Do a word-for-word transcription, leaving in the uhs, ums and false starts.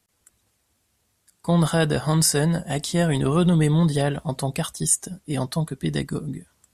Konrad Hansen acquiert une renommée mondiale en tant qu'artiste et en tant que pédagogue.